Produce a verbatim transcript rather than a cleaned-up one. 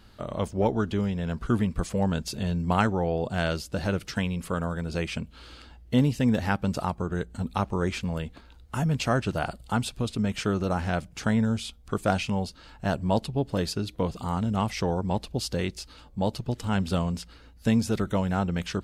of what we're doing in improving performance in my role as the head of training for an organization. Anything that happens oper- operationally, I'm in charge of that. I'm supposed to make sure that I have trainers, professionals at multiple places, both on and offshore, multiple states, multiple time zones, things that are going on to make sure